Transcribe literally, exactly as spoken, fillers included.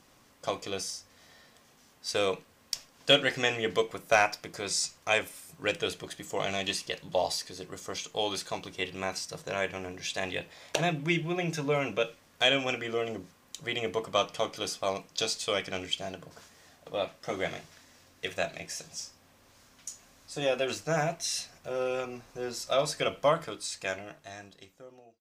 calculus. So don't recommend me a book with that, because I've read those books before and I just get lost because it refers to all this complicated math stuff that I don't understand yet. And I'd be willing to learn, but I don't want to be learning, reading a book about calculus well, just so I can understand a book about programming, if that makes sense. So yeah, there's that. Um, there's I also got a barcode scanner and a thermal